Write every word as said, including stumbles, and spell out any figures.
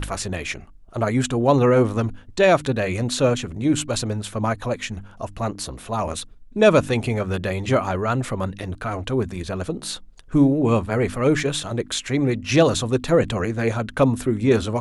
fascination, and I used to wander over them day after day in search of new specimens for my collection of plants and flowers, never thinking of the danger I ran from an encounter with these elephants, who were very ferocious and extremely jealous of the territory they had come through years of